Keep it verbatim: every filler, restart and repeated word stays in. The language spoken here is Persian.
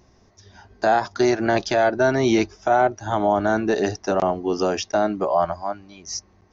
تحقیر نکردن یک فرد همانند احترام گذاشتن به آنها نیست.